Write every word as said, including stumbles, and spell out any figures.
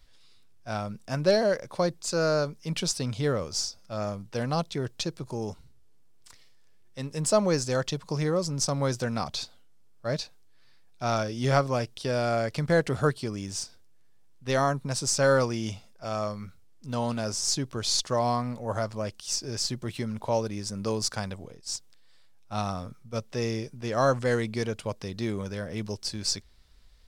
Um, and they're quite uh, interesting heroes. Uh, they're not your typical... In, in some ways they are typical heroes, in some ways they're not, right? Uh, you have like, uh, compared to Hercules, they aren't necessarily um, known as super strong or have like uh, superhuman qualities in those kind of ways. Uh, but they, they are very good at what they do. They are able to... Su-